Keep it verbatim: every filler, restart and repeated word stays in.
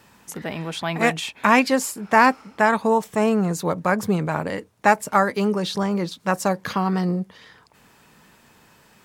of the English language. I, I just, that that whole thing is what bugs me about it. That's our English language. That's our common